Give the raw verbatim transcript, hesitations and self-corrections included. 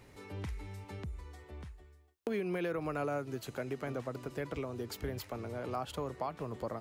Movie உண்மையிலே ரொம்ப நல்லா இருந்துச்சு. கண்டிப்பாக இந்த படத்தை தேட்டரில் வந்து எக்ஸ்பீரியன்ஸ் பண்ணுங்கள். லாஸ்ட்டாக ஒரு பாட்டு ஒன்று போடுறாங்க.